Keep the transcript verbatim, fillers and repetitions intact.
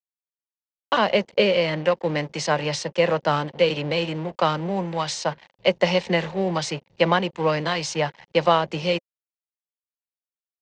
A et E E N dokumenttisarjassa kerrotaan Daily Mailin mukaan muun muassa, että Hefner huumasi ja manipuloi naisia ja vaati heitä